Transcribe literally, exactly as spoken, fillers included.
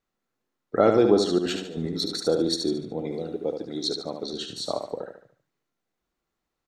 Bradley was originally a music studies student when he learned about the music composition software.